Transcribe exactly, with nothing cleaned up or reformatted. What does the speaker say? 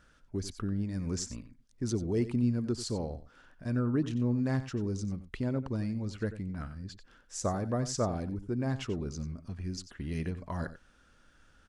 Whispering and listening, his awakening of the soul, and original naturalism of piano playing was recognized side by side with the naturalism of his creative art.